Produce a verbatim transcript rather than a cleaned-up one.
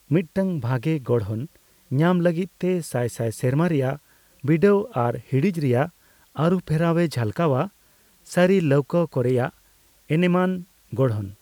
ᱢᱤᱫᱴᱟᱝ ᱵᱷᱟᱜᱮ ᱜᱚᱲᱦᱚᱱ ᱧᱟᱢ ᱞᱟᱹᱜᱤᱫᱛᱮ ᱥᱟᱭᱥᱟᱭ ᱥᱮᱨᱢᱟ ᱨᱮᱭᱟᱜ ᱵᱤᱰᱟᱹᱣ ᱟᱨ ᱦᱤᱲᱤᱡ ᱨᱮᱭᱟᱜ ᱟᱹᱨᱩᱯᱷᱮᱨᱟᱣᱮ ᱡᱷᱟᱞᱠᱟᱣᱟ, ᱥᱟᱹᱨᱤ ᱞᱟᱹᱣᱠᱟᱹ ᱠᱚᱨᱮᱭᱟᱜ ᱮᱱᱮᱢᱟᱱ ᱜᱚᱲᱦᱚᱱ ᱾